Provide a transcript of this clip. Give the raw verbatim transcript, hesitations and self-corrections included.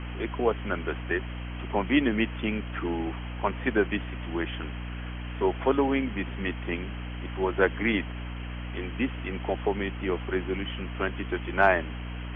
ECOWAS member states to convene a meeting to consider this situation. So following this meeting, it was agreed in this in conformity of Resolution twenty thirty-nine